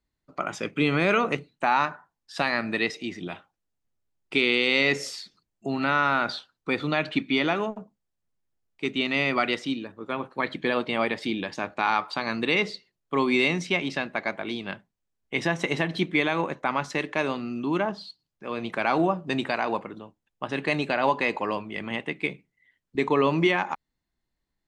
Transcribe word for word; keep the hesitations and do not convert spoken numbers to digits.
Para ser primero está San Andrés Isla, que es unas, pues un archipiélago que tiene varias islas. Porque un archipiélago tiene varias islas. O sea, está San Andrés, Providencia y Santa Catalina. Esa- ese archipiélago está más cerca de Honduras, o de Nicaragua, de Nicaragua, perdón. Más cerca de Nicaragua que de Colombia. Imagínate que de Colombia